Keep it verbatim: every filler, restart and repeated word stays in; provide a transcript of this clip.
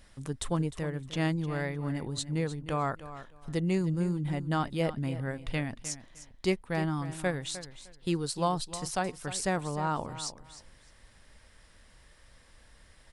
the twenty-third of January, when it was nearly dark, for the new moon had not yet made her appearance. Dick ran on first. He was lost to sight for several hours.